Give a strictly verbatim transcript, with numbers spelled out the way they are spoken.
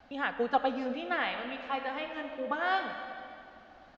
นี่หากูจะไปยืมที่ไหนมันมีใครจะให้เงินกูบ้าง